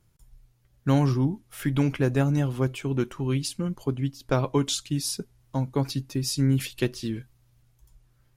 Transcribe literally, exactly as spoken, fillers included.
L'Anjou fut donc la dernière voiture de tourisme produite par Hotchkiss en quantité significative.